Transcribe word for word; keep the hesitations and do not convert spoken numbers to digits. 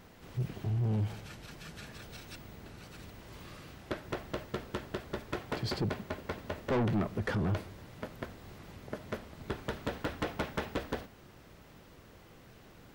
just to bolden up the colour.